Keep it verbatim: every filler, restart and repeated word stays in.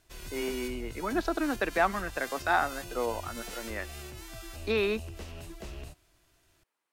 Y, y bueno, nosotros nos terpeamos nuestra cosa a nuestro, a nuestro nivel. Y